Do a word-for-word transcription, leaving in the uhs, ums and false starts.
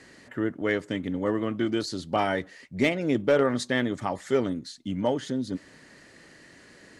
accurate way of thinking. The way we're going to do this is by gaining a better understanding of how feelings, emotions, and